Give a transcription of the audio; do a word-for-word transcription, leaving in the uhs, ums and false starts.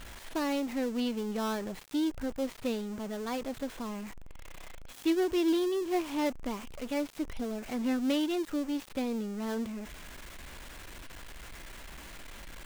find her weaving yarn of deep purple stain by the light of the fire. She will be leaning her head back against the pillar, and her maidens will be standing round her.